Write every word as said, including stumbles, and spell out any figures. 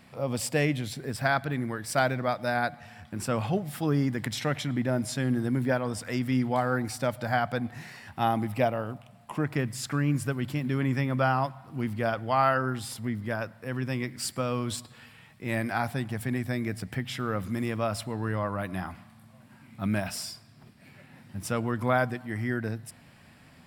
of a stage is, is happening, and we're excited about that. And so hopefully the construction will be done soon, and then we've got all this A V wiring stuff to happen. Um, we've got our crooked screens that we can't do anything about. We've got wires. We've got everything exposed. And I think if anything, it's a picture of many of us where we are right now, a mess. And so we're glad that you're here to